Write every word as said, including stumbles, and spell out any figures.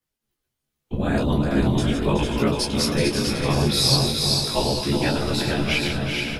While on the Keepo, Trotsky stayed at a house called the Yellow Ranch.